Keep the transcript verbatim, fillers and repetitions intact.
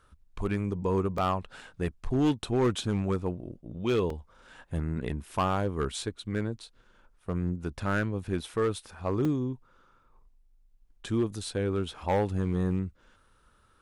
Putting the boat about, they pulled towards him with a will, and in five or six minutes from the time of his first halloo, two of the sailors hauled him in